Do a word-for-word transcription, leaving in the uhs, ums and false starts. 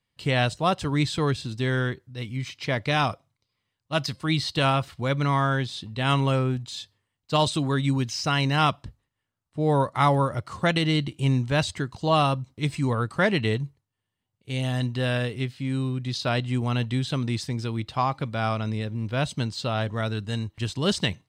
Lots of resources there that you should check out. Lots of free stuff, webinars, downloads. It's also where you would sign up for our accredited investor club if you are accredited. And uh, if you decide you want to do some of these things that we talk about on the investment side rather than just listening.